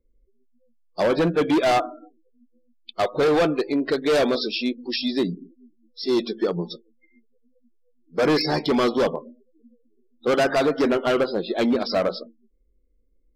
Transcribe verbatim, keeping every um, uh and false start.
a wajen ɗabi'a akwai wanda in ka gaya masa shi fushi zai yi sai ya tafi abunsa bare sake ma zuwa ba saboda kaga kenan an rasa shi an yi asararsa